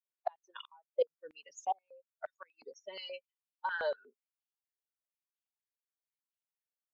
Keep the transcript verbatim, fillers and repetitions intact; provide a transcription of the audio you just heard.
that's an odd thing for me to say or for you to say. Um,